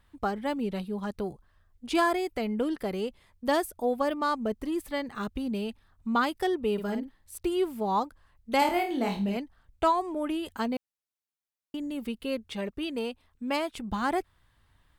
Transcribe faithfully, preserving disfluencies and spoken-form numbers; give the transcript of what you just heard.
પર રમી રહ્યું હતું, જ્યારે તેંડુલકરે દસ ઓવરમાં બત્રીસ રન આપીને Michael બેવન, Steve વોગ, Darren Lehmann, Tom મૂડી અને ની વિકેટ ઝડપીને મેચ ભારત